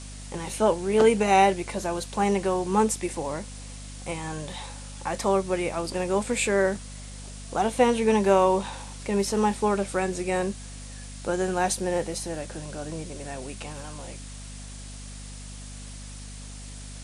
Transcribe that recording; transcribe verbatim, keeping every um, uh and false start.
And I felt really bad because I was planning to go months before, and I told everybody I was going to go for sure. A lot of fans are going to go. It's going to be some of my Florida friends again. But then last minute they said I couldn't go. They needed me that weekend, and I'm like,